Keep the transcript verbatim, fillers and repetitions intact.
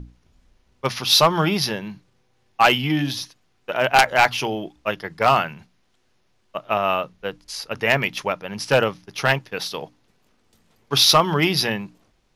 but for some reason, I used a, a, actual like a gun uh, that's a damage weapon instead of the tranq pistol. For some reason,